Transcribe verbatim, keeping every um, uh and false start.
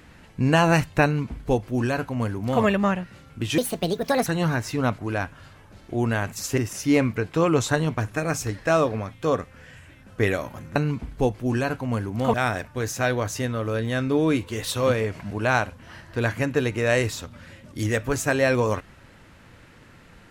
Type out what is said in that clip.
nada es tan popular como el humor. Como el humor. Yo hice películas todos los años, hacía una película, una siempre, todos los años para estar aceptado como actor. Pero tan popular como el humor. Ah, después salgo haciendo lo del ñandú y que eso es popular. Entonces a la gente le queda eso. Y después sale algo